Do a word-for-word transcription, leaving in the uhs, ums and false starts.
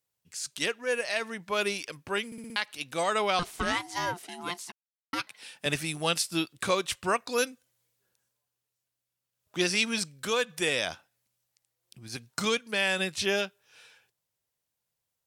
Get rid of everybody and bring back Edgardo Alfonso if he wants to back, and if he wants to coach Brooklyn, because he was good there. He was a good manager.